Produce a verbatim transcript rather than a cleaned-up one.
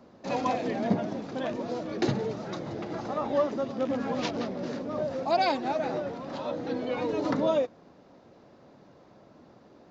أراهن أراهن